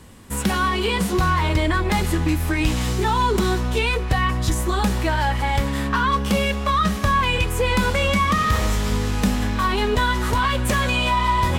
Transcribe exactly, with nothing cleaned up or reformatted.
Sky is light and I'm meant to be free. No looking back, just look ahead. I'll keep on fighting till the end. I am not quite done yet.